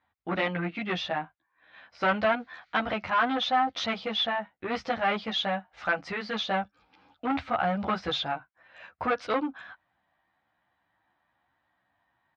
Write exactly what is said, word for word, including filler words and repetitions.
oder nur jüdischer, sondern amerikanischer, tschechischer, österreichischer, französischer und vor allem russischer. Kurzum,